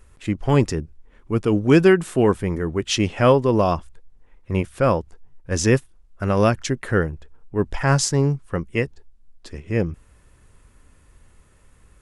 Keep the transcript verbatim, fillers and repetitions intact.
She pointed with a withered forefinger which she held aloft, and he felt as if an electric current were passing from it to him.